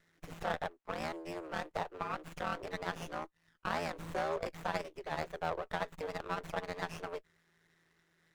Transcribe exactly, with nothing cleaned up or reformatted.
to start a brand new month at Monstrong International. I am so excited, you guys, about what God's doing at Monstrong International. We